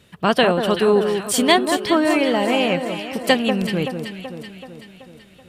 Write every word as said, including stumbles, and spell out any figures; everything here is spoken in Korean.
맞아요. 저도 지난주 토요일 날에 국장님 교회